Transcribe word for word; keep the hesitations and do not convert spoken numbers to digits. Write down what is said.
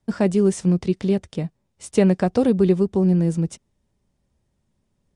находилась внутри клетки, стены которой были выполнены из материала.